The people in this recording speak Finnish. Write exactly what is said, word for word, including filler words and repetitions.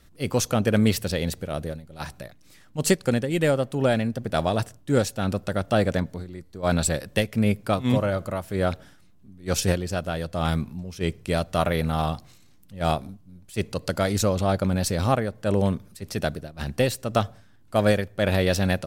ei koskaan tiedä, mistä se inspiraatio niin lähtee. Mutta sitten kun niitä ideoita tulee, niin niitä pitää vaan lähteä työstämään. Totta kai taikatemppuihin liittyy aina se tekniikka, mm. koreografia, jos siihen lisätään jotain musiikkia, tarinaa. Ja sitten totta kai iso osa aika menee siihen harjoitteluun. Sitten sitä pitää vähän testata. Kaverit, perheenjäsenet